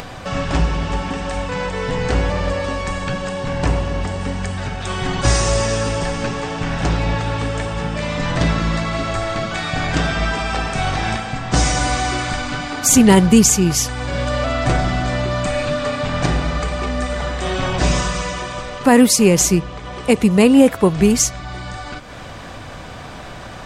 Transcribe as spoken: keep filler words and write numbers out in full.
Συναντήσεις. Παρουσίαση. Επιμέλεια εκπομπής